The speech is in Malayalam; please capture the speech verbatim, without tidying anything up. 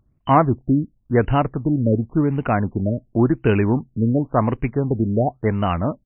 ആ വ്യക്തി യഥാർത്ഥത്തിൽ മരിച്ചുവെന്ന് കാണിക്കുന്ന ഒരു തെളിവും നിങ്ങൾ സമർപ്പിക്കേണ്ടതില്ല എന്നാണ്